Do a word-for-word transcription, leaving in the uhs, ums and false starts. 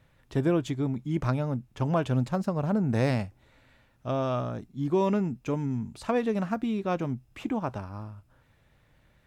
제대로 지금 이 방향은 정말 저는 찬성을 하는데 어, 이거는 좀 사회적인 합의가 좀 필요하다.